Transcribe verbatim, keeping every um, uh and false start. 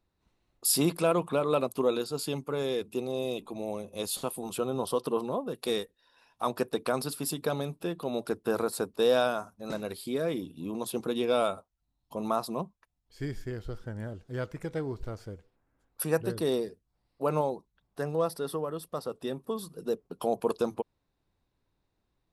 Sí, claro, claro, la naturaleza siempre tiene como esa función en nosotros, ¿no? De que aunque te canses físicamente, como que te resetea en la energía y, y uno siempre llega con más, ¿no? Sí, sí, eso es genial. ¿Y a ti qué te gusta hacer? Fíjate De- que, bueno, tengo hasta eso varios pasatiempos, de, como por temporada.